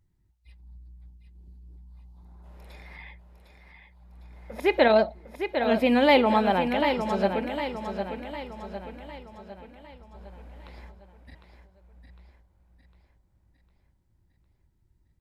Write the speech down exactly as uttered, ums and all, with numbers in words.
Sí, pero, sí, pero al final ahí lo mandan a cara, ¿estás de acuerdo?